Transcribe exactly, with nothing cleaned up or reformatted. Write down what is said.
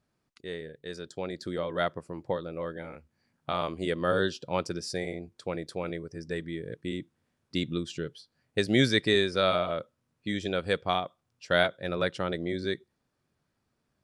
Yeah, yeah. Is a twenty-two-year-old rapper from Portland, Oregon. Um, he emerged onto the scene twenty twenty with his debut at Deep, Deep Blue Strips. His music is a uh, fusion of hip hop, trap, and electronic music.